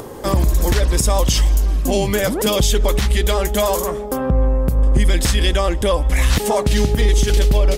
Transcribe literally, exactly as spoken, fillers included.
On rap des Ouch. Oh merde, je sais pas qui est dans le tort. Ils veulent tirer dans le top. Fuck you bitch, j'étais pas là.